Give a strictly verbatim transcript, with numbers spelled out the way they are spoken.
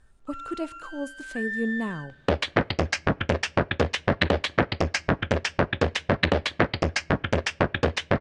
What could have caused the failure now?